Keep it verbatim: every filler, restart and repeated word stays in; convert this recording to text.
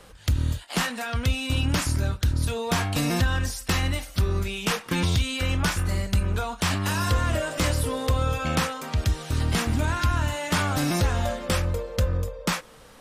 And I'm reading it slow so I can understand it fully, appreciate my stand and go out of this world and ride on time.